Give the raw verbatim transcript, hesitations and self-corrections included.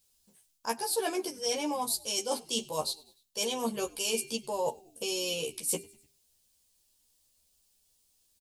Acá solamente tenemos eh, dos tipos. Tenemos lo que es tipo, eh, que se